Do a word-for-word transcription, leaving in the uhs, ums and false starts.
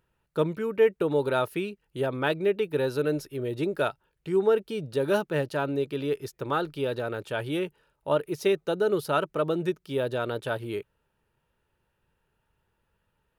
Computed tomography या magnetic रेज़ोनेंस imaging का, tumour की जगह पहचानने के लिए इस्तेमाल किया जाना चाहिए, और इसे तदनुसार प्रबंधित किया जाना चाहिए.